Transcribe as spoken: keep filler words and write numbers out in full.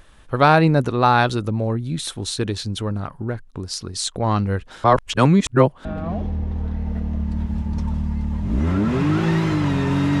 providing that the lives of the more useful citizens were not recklessly squandered.